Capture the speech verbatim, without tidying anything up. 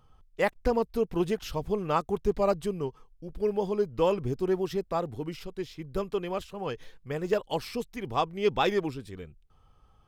একটা মাত্র প্রোজেক্ট সফল না করতে পারার জন্য উপরমহলের দল ভেতরে বসে তার ভবিষ্যতের সিদ্ধান্ত নেওয়ার সময় ম্যানেজার অস্বস্তির ভাব নিয়ে বাইরে বসে ছিলেন।